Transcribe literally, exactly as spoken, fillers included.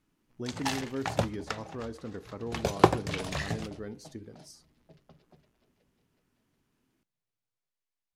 Lincoln University is authorized under federal law to admit non-immigrant students.